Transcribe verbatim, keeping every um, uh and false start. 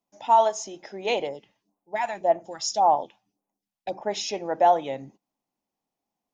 policy created, rather than forestalled, a Christian rebellion.